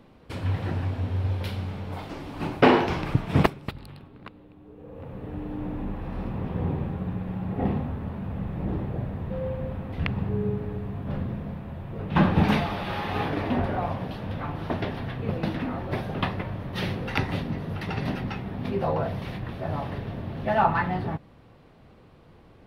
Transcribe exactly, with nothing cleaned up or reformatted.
呢度嘅一落一落蚊一上。